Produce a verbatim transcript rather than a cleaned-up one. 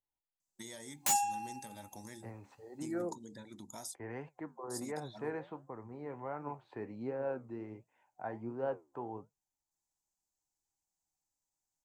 Voy a ir personalmente a hablar con él ¿En y serio? comentarle tu caso. ¿Crees que Sí, podrías hacer claro. eso por mí, hermano? Sería de ayuda total.